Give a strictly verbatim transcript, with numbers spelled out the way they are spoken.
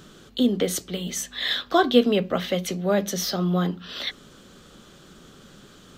in this place. God gave me a prophetic word to someone.